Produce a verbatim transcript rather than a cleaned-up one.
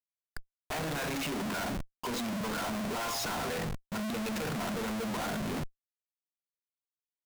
Ella rifiuta, così Bocam la assale, ma viene fermato dalle guardie.